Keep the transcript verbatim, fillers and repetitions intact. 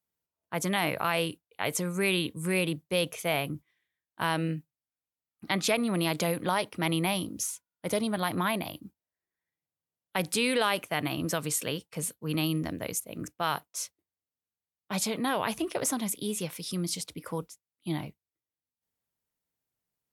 I don't know. I it's a really, really big thing. Um, and genuinely, I don't like many names. I don't even like my name. I do like their names, obviously, because we name them those things. But I don't know. I think it was sometimes easier for humans just to be called, you know,